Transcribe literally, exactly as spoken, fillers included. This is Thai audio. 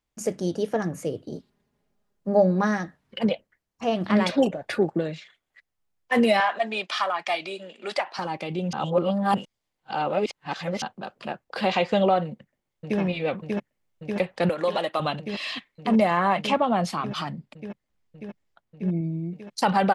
สกีที่ฝรั่งเศสอีก งงมาก อันเนี้ย แพงอัอนะไนี้ร? ถูกอะ ถูกเลย อันเนี้ยมันมี Paragliding รู้จัก Paragliding สมมุติว่างาน อ่า ว่า วิชาคณิตศาสตร์แบบ แบบคล้าย ๆ เครื่องร่อน ที่มัค่ะ นมีแบบ ก กระโดดร่ม อะไรประมาณนั้น อันเนี้ยแค่ประมาณ สามพัน อืม สามพัน บ